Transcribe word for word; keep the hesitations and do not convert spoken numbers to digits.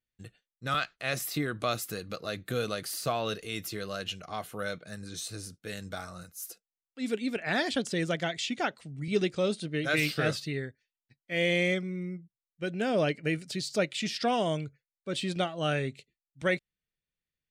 not S tier busted, but like good, like solid A tier legend off rip, and just has been balanced. Even even Ashe, I'd say, is like she got really close to being, being S tier, um, but no, like they've she's like she's strong, but she's not like break.